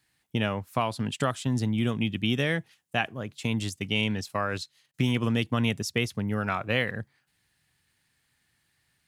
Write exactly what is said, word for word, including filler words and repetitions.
you know, follow some instructions and you don't need to be there, that like changes the game as far as being able to make money at the space when you're not there.